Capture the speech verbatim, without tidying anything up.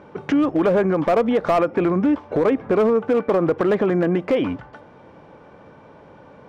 தொற்று உலகெங்கும் பரவிய காலத்திலிருந்து குறை பிரதத்தில் பிறந்த பிள்ளைகளின் எண்ணிக்கை